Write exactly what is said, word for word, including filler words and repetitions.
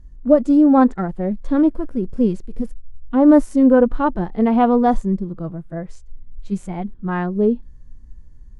What do you want, Arthur? Tell me quickly, please, because I must soon go to Papa, and I have a lesson to look over first, she said, mildly.